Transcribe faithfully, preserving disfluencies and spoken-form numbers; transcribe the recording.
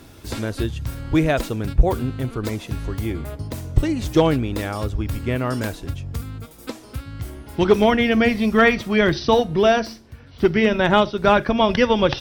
this message, we have some important information for you. Please join me now as we begin our message. Well, good morning, Amazing Grace. We are so blessed to be in the house of God. Come on, give them a